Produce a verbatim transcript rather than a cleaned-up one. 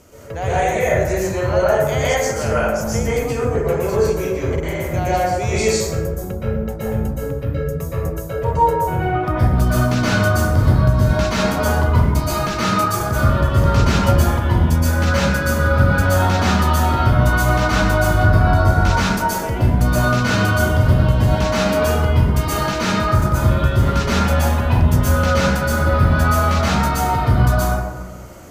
Diane, this is Live Extra. Stay tuned with the newest video. And guys, please